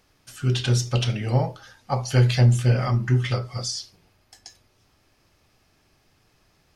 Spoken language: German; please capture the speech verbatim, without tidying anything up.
führte das Bataillon Abwehrkämpfe am Dukla Pass.